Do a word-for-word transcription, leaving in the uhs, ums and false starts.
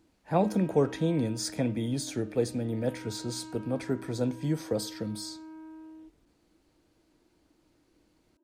Halton quaternions can be used to replace many matrices but not represent view frustrums.